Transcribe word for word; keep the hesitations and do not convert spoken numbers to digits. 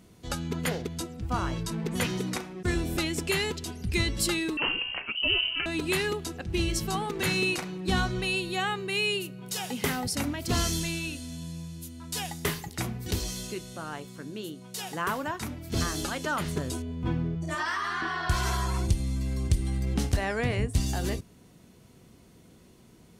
four, five, six. Proof is good, good to you. A piece for me, yummy, yummy. A house in my tummy. Goodbye from me, Laura, and my dancers. There is a little